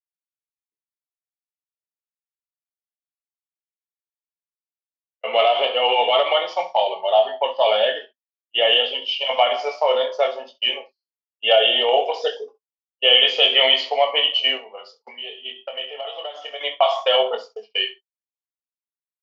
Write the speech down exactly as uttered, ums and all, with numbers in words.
Eu morava, eu agora eu moro em São Paulo, eu morava em Porto Alegre, e aí a gente tinha vários restaurantes argentinos, e aí ou você, e aí eles serviam isso como aperitivo, você comia, e também tem vários lugares que vendem pastel com esse recheio.